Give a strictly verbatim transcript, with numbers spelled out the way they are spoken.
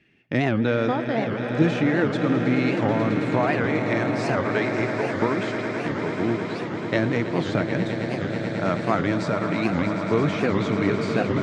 And uh, this year it's going to be on Friday and Saturday, April first, and April second, uh, Friday and Saturday evening. Both shows will be at seven